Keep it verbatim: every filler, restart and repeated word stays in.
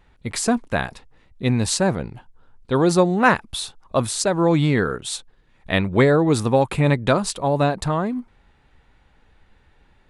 except that, in the seven, there was a lapse of several years. And where was the volcanic dust all that time?